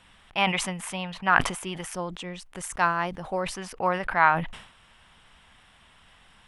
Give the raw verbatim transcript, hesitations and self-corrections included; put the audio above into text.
Anderson seemed not to see the soldiers, the sky, the horses, or the crowd.